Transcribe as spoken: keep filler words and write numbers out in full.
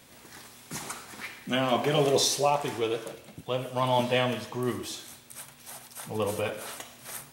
Now I'll get a little sloppy with it. Let it run on down these grooves a little bit.